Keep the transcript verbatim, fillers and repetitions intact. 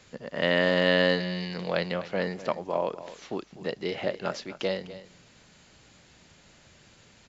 And when your friends talk about food that they had last weekend,